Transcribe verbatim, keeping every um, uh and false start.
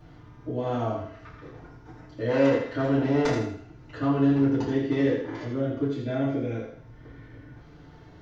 Wow. Eric coming in, coming in with a big hit. I'm going to put you down for that.